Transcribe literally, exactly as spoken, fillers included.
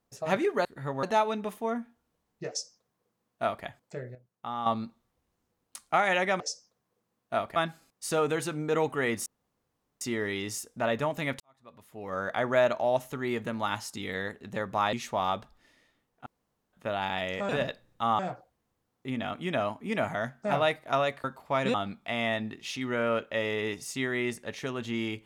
Have you read her work? That one before? Yes. Oh, okay. Very good. Um, all right, I got. Yes. Oh, okay. Fine. So there's a middle grade series that I don't think I've talked about before. I read all three of them last year. They're by Schwab. Uh, that I oh, yeah. that um, yeah. you know, you know, you know her. Yeah. I like I like her quite a um, and she wrote a series, a trilogy